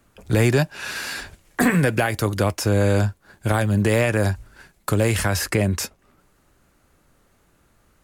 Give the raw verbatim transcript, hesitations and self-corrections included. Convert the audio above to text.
leden. Het blijkt ook dat uh, ruim een derde collega's kent